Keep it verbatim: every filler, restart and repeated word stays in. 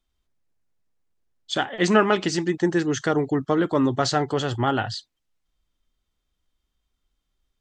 O sea, es normal que siempre intentes buscar un culpable cuando pasan cosas malas.